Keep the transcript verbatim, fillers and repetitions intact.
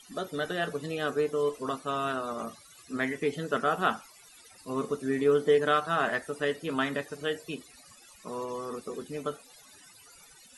बस मैं तो यार कुछ नहीं, यहाँ पे तो थोड़ा सा मेडिटेशन कर रहा था और कुछ वीडियोस देख रहा था एक्सरसाइज की, माइंड एक्सरसाइज की, और तो कुछ नहीं, बस